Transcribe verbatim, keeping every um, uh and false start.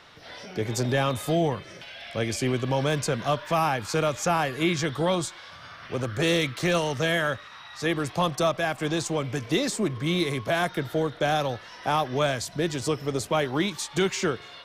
Dickinson down four. Legacy with the momentum, up five, sit outside. Asia Gross with a big kill there. Sabres pumped up after this one, but this would be a back and forth battle out west. Midgets looking for the spike, reach, Duchscher